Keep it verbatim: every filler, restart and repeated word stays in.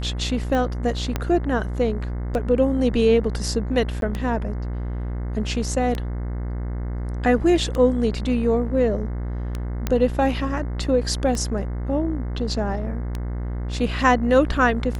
which she felt that she could not think, but would only be able to submit from habit, and she said, "I wish only to do your will, but if I had to express my own desire—" She had no time to